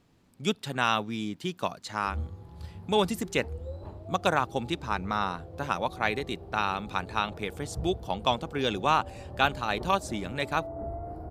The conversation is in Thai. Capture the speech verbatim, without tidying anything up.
ยุทธนาวีที่เกาะช้างเมื่อวันที่สิบเจ็ดมกราคมที่ผ่านมาถ้าหากว่าใครได้ติดตามผ่านทางเพจ Facebook ของกองทัพเรือหรือว่าการถ่ายทอดเสียงนะครับ